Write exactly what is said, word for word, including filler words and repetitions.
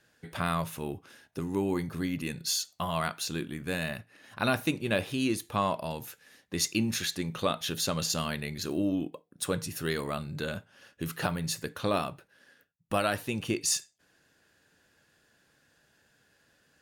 powerful. The raw ingredients are absolutely there. And I think, you know, he is part of this interesting clutch of summer signings, all twenty-three or under, who've come into the club. But I think it's